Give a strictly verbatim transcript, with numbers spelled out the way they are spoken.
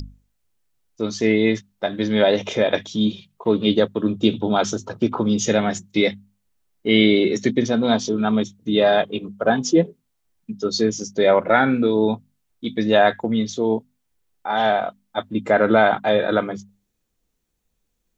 Entonces, tal vez me vaya a quedar aquí con ella por un tiempo más hasta que comience la maestría. Eh, estoy pensando en hacer una maestría en Francia, entonces estoy ahorrando y pues ya comienzo a aplicar a la, a, a la maestría.